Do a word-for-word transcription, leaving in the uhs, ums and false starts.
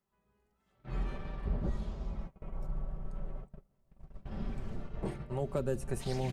Ну-ка, дайте-ка сниму.